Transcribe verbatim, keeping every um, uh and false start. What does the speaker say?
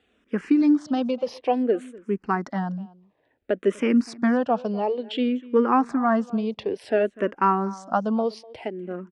"Your feelings may be the strongest," replied Anne, "but the same spirit of analogy will authorize me to assert that ours are the most tender."